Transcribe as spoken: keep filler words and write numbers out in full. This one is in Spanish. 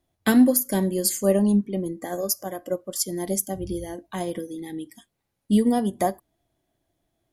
Ambos cambios fueron implementados para proporcionar estabilidad aerodinámica y un habitáculo